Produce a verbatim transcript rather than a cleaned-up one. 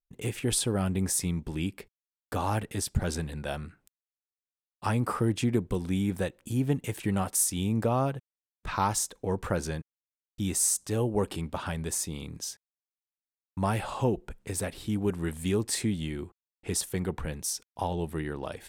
If your surroundings seem bleak, God is present in them. I encourage you to believe that even if you're not seeing God, past or present, He is still working behind the scenes. My hope is that He would reveal to you His fingerprints all over your life.